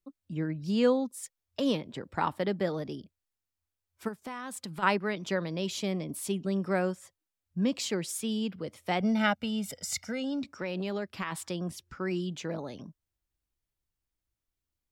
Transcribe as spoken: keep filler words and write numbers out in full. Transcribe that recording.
your yields, and your profitability. For fast, vibrant germination and seedling growth, mix your seed with Fed and Happy's screened granular castings pre-drilling.